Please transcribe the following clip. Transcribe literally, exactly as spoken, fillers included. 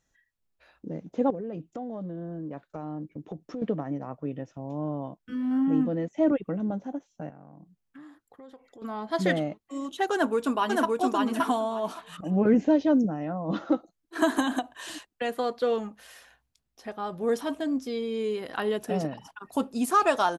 네. 제가 원래 입던 거는 약간 좀 보풀도 많이 나고 이래서 근데 음, 이번에 새로 이걸 한번 살았어요. 그러셨구나. 사실 네. 저도 최근에 뭘 좀 많이 뭘 좀 많이 샀거든요. 샀. 뭘 사셨나요? 그래서 좀 제가 뭘 샀는지 알려드리자면 네. 제가 곧 이사를 가,